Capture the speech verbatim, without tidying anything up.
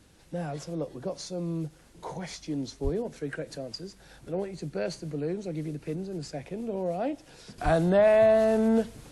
Now, let's have a look. We've got some questions for you, three correct answers. Then I want you to burst the balloons. I'll give you the pins in a second, all right? And then